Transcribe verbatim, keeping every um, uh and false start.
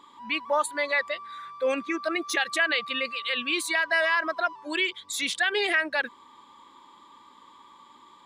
big boss में गए थे तो उनकी उतनी चर्चा नहीं थी, लेकिन एल्विस यादव यार मतलब पूरी सिस्टम ही हैंग कर